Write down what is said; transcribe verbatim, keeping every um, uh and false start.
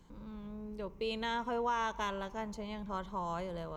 เดี๋ยวปีหน้าค่อยว่ากันแล้วกันฉันยังท้อๆอยู่เลย